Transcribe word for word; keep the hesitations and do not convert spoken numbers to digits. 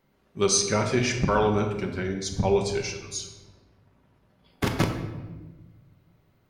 The Scottish Parliament contains politicians.